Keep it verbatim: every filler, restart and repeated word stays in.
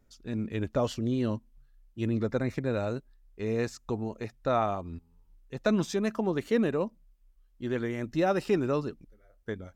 en, en Estados Unidos y en Inglaterra en general es como esta, estas nociones como de género y de la identidad de género, de, de, la, de, la,